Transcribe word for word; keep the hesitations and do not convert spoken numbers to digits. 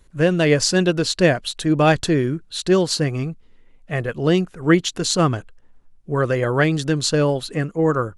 Then they ascended the steps two by two, still singing, and at length reached the summit, where they arranged themselves in order.